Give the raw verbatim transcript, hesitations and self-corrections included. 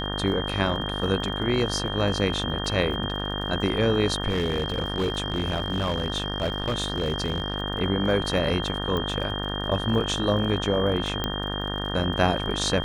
to account for the degree of civilization attained at the earliest period of which we have knowledge by postulating a remoter age of culture of much longer duration than that which separates